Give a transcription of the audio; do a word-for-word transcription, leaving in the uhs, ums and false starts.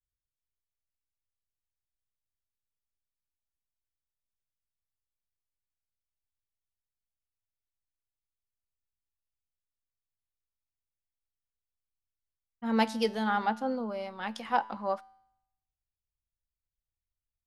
فاهماكِ جدًا عامةً ومعاكِ حق، هو